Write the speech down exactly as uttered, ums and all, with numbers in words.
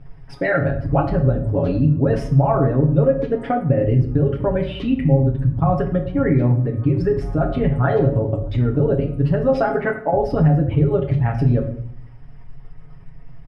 Experiment. One Tesla employee, Wes Morrill, noted that the truck bed is built from a sheet-molded composite material that gives it such a high level of durability. The Tesla Cybertruck also has a payload capacity of